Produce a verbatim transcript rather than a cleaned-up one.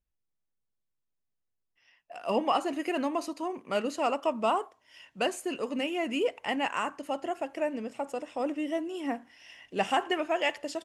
هم اصلا الفكره ان هم صوتهم ملوش علاقه ببعض. بس الاغنيه دي انا قعدت فتره فاكره ان مدحت صالح هو اللي بيغنيها، لحد ما فجاه اكتشفت